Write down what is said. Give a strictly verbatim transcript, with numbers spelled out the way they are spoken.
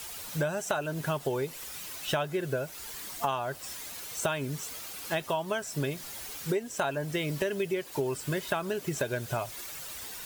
ॾह सालनि खां पोइ शागिर्द आर्ट्स, साइंस ऐं कॉमर्स में ॿिनि सालनि जे इंटरमीडिएट कोर्स में शामिल थी सघनि था।